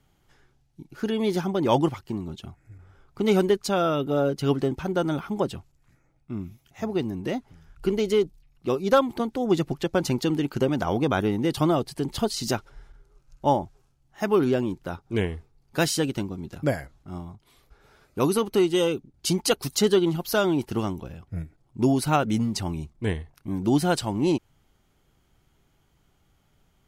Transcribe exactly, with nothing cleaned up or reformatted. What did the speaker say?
흐름이 이제 한번 역으로 바뀌는 거죠. 근데 현대차가 제가 볼 때는 판단을 한 거죠. 음, 해보겠는데. 근데 이제 이 다음부터는 또 이제 복잡한 쟁점들이 그 다음에 나오게 마련인데 저는 어쨌든 첫 시작, 어 해볼 의향이 있다. 네. 가 시작이 된 겁니다. 네. 어 여기서부터 이제 진짜 구체적인 협상이 들어간 거예요. 음. 노사 민정이. 네. 음, 노사 정이